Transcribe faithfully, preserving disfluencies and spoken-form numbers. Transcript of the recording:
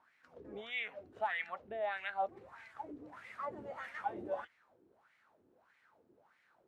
นี่ไข่มดแดงนะครับ